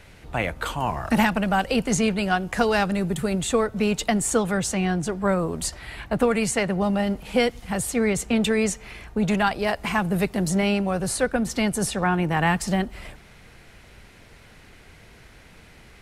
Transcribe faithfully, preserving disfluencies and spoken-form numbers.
by a car. It happened about eight this evening on Coe Avenue between Short Beach and Silver Sands roads. Authorities say the woman hit has serious injuries. We do not yet have the victim's name or the circumstances surrounding that accident.